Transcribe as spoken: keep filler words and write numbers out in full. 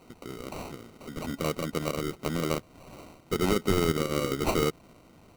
Tanta la española, pero yo te